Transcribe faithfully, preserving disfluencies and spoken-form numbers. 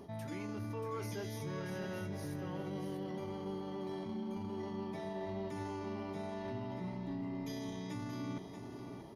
between the forest that's sandstone.